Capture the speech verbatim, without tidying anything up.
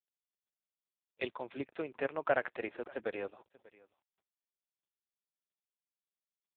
El conflicto interno caracteriza este periodo.